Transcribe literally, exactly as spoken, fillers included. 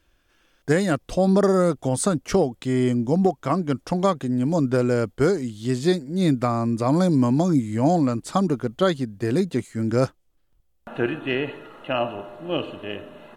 대야 토머 공산 초기 공보 강근 총각이 님은들 배 예진이단 장래 머멍 용런 참득 자기 델레지 흉가 들이제 차도 무엇이데